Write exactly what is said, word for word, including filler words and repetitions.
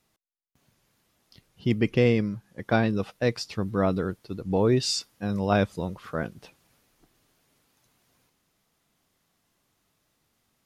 He became a kind of extra brother to the boys and lifelong friend.